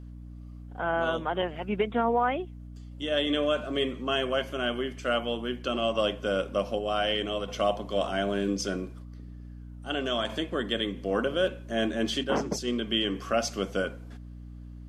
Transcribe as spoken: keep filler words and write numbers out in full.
Um, well, I don't. Have you been to Hawaii? Yeah, you know what? I mean, my wife and I, we've traveled. We've done all the, like the, the Hawaii and all the tropical islands, and I don't know. I think we're getting bored of it, and, and she doesn't seem to be impressed with it.